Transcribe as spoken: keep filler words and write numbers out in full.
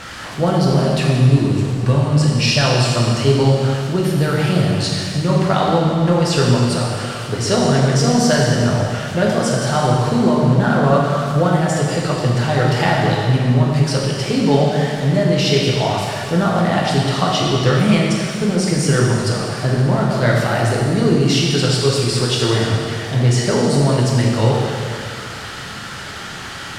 One is allowed to remove bones and shells from the table with their hands. No problem, no isser muktzah. Rizal says that no. One has to pick up the entire tablet, meaning one picks up the table and then they shake it off. They're not going to actually touch it with their hands, then it's considered muktzah. And the Gemara clarifies that really these shittas are supposed to be switched around. And Beis Hillel is the one that's meko.